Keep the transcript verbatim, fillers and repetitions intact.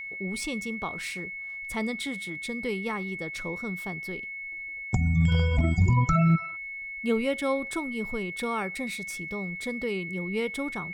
无现金保释，才能制止针对亚裔的仇恨犯罪。纽约州众议会周二正式启动针对纽约州长